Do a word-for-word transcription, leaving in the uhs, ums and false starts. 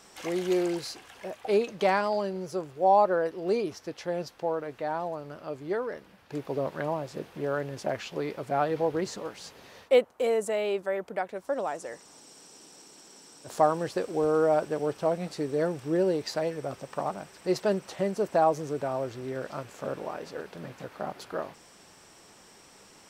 We use eight gallons of water at least to transport a gallon of urine. People don't realize it. Urine is actually a valuable resource. It is a very productive fertilizer. The farmers that we're, uh, that we're talking to, they're really excited about the product. They spend tens of thousands of dollars a year on fertilizer to make their crops grow.